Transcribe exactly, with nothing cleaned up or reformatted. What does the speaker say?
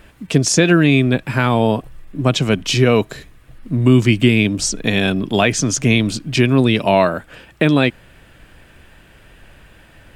considering how much of a joke movie games and licensed games generally are, and like